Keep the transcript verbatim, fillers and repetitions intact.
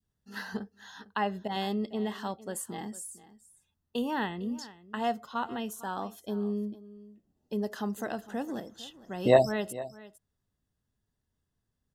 I've been in the helplessness, and I have caught myself in in the comfort of privilege, right? Yeah, where it's, yeah. where it's